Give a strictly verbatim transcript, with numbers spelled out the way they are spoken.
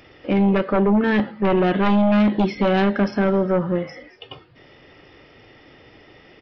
en la columna de la reina y se ha casado dos veces.